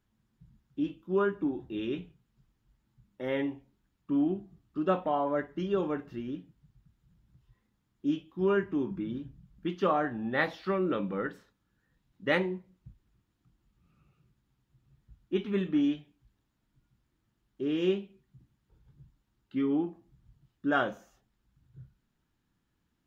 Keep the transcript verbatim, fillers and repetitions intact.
equal to a, and two to the power t over three equal to b, which are natural numbers, then it will be a cube plus